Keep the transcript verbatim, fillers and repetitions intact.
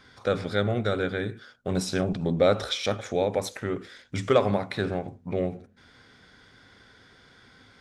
Tu vraiment galéré en essayant de me battre chaque fois parce que je peux la remarquer, genre, dans